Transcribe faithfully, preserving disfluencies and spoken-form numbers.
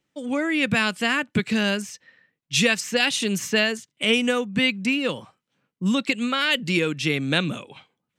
Don't worry about that because Jeff Sessions says, ain't no big deal. Look at my D O J memo.